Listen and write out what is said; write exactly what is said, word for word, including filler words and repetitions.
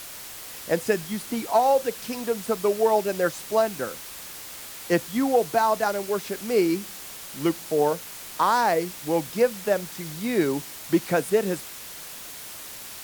and said, you see all the kingdoms of the world in their splendor. If you will bow down and worship me, Luke four, I will give them to you because it has